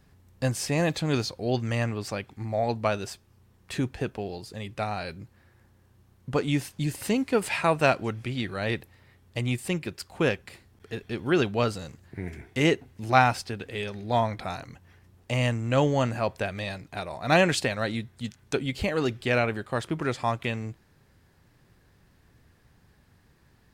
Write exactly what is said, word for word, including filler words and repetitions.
In San Antonio, this old man was like mauled by this two pit bulls and he died. But you you think of how that would be, right? And you think it's quick. It, it really wasn't. Mm. It lasted a long time. And no one helped that man at all. And I understand, right? You you you can't really get out of your car. So people are just honking.